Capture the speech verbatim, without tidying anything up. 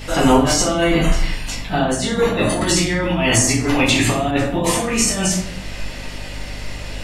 Another side, uh, zero point four zero minus zero point two five, well, forty cents